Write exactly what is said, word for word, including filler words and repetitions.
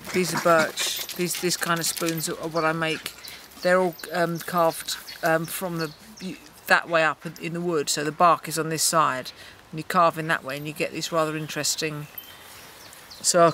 These are birch. These this kind of spoons are what I make. They're all um, carved um, from the that way up in the wood, so the bark is on this side, and you carve in that way, and you get these rather interesting circles.